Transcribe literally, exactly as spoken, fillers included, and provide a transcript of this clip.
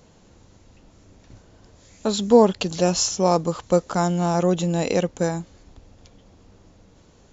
сборки для слабых пк на родина рп